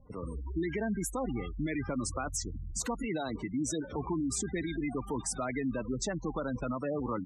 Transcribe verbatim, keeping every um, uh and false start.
Le grandi storie meritano spazio. Scoprila anche diesel o con il super ibrido Volkswagen da duecentoquarantanove euro al